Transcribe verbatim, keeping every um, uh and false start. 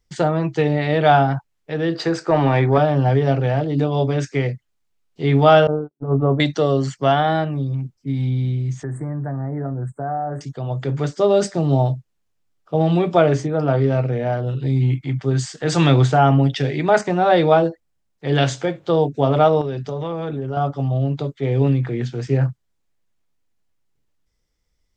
Justamente era, de hecho es como igual en la vida real y luego ves que igual los lobitos van y, y se sientan ahí donde estás y como que pues todo es como, como muy parecido a la vida real y, y pues eso me gustaba mucho y más que nada igual el aspecto cuadrado de todo le daba como un toque único y especial.